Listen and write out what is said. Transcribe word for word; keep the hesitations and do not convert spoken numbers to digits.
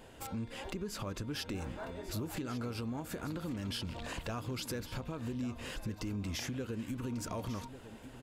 die bis heute bestehen. So viel Engagement für andere Menschen. Da huscht selbst Papa Willi, mit dem die Schülerin übrigens auch noch